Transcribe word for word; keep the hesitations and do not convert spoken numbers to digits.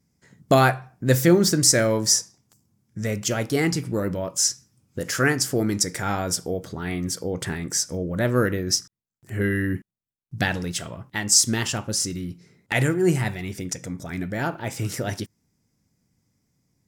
But the films themselves, they're gigantic robots that transform into cars or planes or tanks or whatever it is, who battle each other and smash up a city. I don't really have anything to complain about. I think like if